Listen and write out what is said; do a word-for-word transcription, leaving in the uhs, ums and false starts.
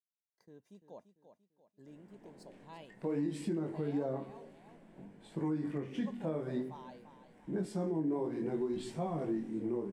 คือพี่กดลิงก์ที่ตูนส่งให้ Poi istina quella stroicroccittavi, ne samo novi, nego i stari i novi.